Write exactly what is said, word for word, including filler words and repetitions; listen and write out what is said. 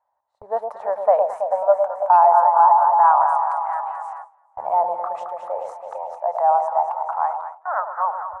She lifted her face and looked with eyes of laughing malice into Annie's, and Annie pushed her face against Idela's neck and cried,